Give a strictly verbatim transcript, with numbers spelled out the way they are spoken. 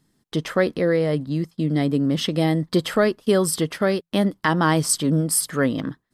Detroit Area Youth Uniting Michigan, Detroit Heals Detroit, and M I Students Dream.